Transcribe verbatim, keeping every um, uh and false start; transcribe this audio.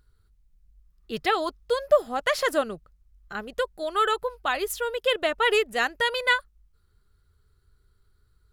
এটা অত্যন্ত হতাশাজনক! আমি তো কোনওরকম পারিশ্রমিকের ব্যাপারে জানতামই না।